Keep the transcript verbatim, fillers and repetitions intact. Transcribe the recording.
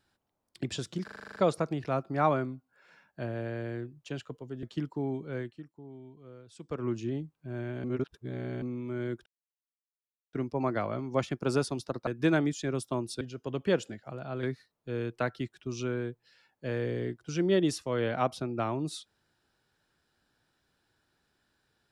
I przez kilka ostatnich lat miałem, e, ciężko powiedzieć, kilku, e, kilku super ludzi, e, którym pomagałem, właśnie prezesom startupów dynamicznie rosnących, że podopiecznych, ale, ale e, takich, którzy, e, którzy mieli swoje ups and downs.